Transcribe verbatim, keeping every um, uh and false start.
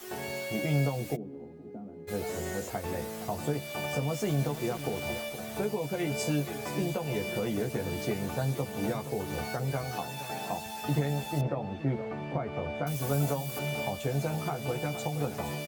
你运动过头，当然会可能会太累。好，所以什么事情都不要过头。水果可以吃，运动也可以，而且很建议，但是都不要过头，刚刚好。好，一天运动去快走三十分钟，好，全身汗，回家冲个澡。